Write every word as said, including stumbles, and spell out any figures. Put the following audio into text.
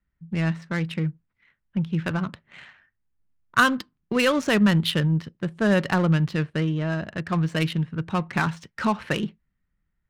Yes, very true. Thank you for that. And we also mentioned the third element of the uh, conversation for the podcast, coffee.